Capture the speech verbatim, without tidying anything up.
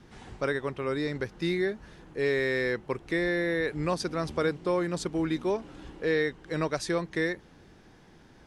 para que Contraloría investigue eh, por qué no se transparentó y no se publicó eh, en ocasión que